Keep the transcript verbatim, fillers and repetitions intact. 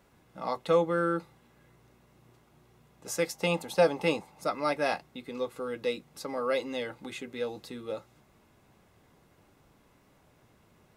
October the sixteenth or seventeenth, something like that. You can look for a date somewhere right in there. We should be able to uh,